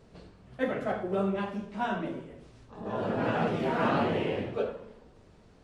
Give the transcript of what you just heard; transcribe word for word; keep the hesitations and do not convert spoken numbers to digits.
Everybody try. Ulang nga kita me. Ulang nga kita me. Good.